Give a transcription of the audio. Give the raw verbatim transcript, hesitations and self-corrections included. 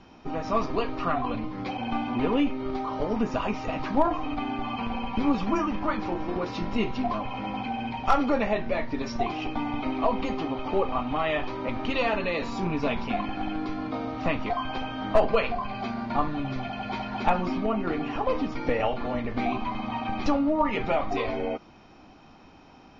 I saw his lip trembling. Really? Cold as ice, Edgeworth? He was really grateful for what you did, you know. I'm gonna head back to the station. I'll get the report on Maya and get out of there as soon as I can. Thank you. Oh, wait. Um, I was wondering, how much is bail going to be? Don't worry about that.